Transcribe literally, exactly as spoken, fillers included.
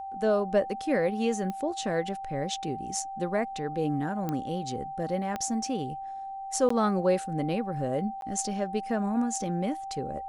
Though but the curate, he is in full charge of parish duties, the rector being not only aged, but an absentee, so long away from the neighborhood as to have become almost a myth to it.